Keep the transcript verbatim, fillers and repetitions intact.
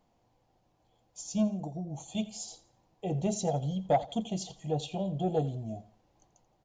Singhu Fix est desservie par toutes les circulations de la ligne.